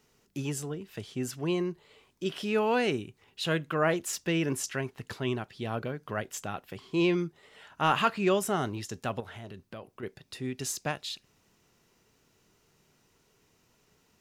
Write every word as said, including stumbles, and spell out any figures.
easily for his win. Ikioi showed great speed and strength to clean up Hiago. Great start for him. Uh, Hakuyozan used a double-handed belt grip to dispatch